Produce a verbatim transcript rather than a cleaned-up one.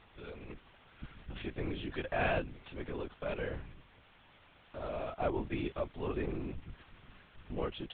and a few things you could add to make it look better. Uh, I will be uploading more tutorials